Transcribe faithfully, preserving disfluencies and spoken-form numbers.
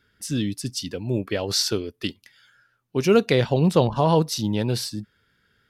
至于自己的目标设定，我觉得给洪总好好几年的时间，